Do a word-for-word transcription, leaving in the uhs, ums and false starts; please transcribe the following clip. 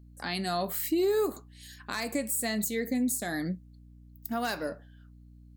I know, phew, I could sense your concern. However,